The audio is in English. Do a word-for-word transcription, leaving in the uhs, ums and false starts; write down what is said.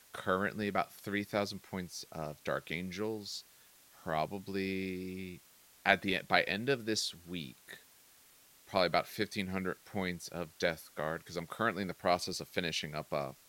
currently about three thousand points of Dark Angels. Probably at the by end of this week, probably about fifteen hundred points of Death Guard, because I'm currently in the process of finishing up a